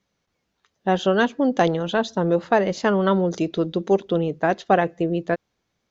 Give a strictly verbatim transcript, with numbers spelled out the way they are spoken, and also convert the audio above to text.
Les zones muntanyoses també ofereixen una multitud d'oportunitats per a activitats.